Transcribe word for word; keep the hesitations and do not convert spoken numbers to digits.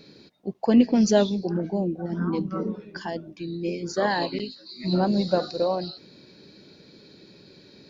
Uko ni ko nzavuga umugogo wa Nebukadinezari umwami w'i Babuloni